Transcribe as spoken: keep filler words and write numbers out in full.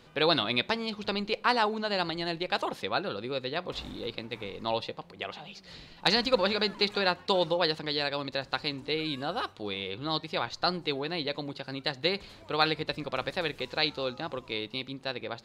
Pero bueno, en España es justamente a la una de la mañana del día catorce, ¿vale? Os lo digo desde ya, por si hay gente que no lo sepa, pues ya lo sabéis. Así que chicos, pues básicamente esto era todo. Vaya zancalla que acabo de meter a esta gente. Y nada, pues una noticia bastante buena. Y ya con muchas ganitas de probar el G T A cinco para P C, a ver qué trae todo el tema, porque tiene pinta de que va a estar